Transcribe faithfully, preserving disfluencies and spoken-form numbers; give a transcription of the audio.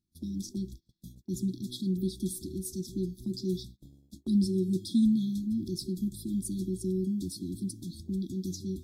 für uns mit, das mit Abstand Wichtigste ist, dass wir wirklich unsere Routinen haben, dass wir gut für uns selber sorgen, dass wir auf uns achten und dass wir